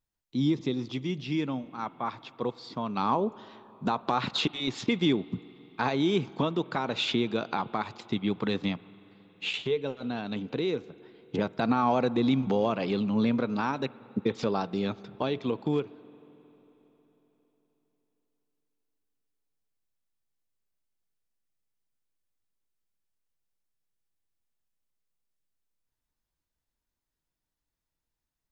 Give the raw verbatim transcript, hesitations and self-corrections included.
Isso, eles dividiram a parte profissional da parte civil. Aí, quando o cara chega à parte civil, por exemplo, chega lá na, na empresa, já está na hora dele ir embora, ele não lembra nada que aconteceu lá dentro. Olha que loucura.